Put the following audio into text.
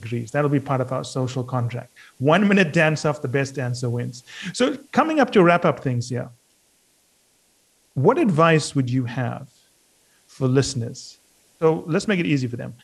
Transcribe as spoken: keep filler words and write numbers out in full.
agrees. That'll be part of our social contract. One minute dance off, the best dancer wins. So coming up to wrap up things here, what advice would you have for listeners? So let's make it easy for them.